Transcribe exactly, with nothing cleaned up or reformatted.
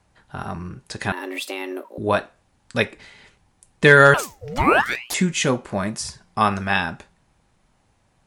um, to kind of understand what, like, there are two choke points on the map.